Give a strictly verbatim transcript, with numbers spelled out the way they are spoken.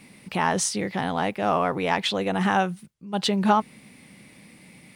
cast, you're kind of like, oh, are we actually going to have much in common?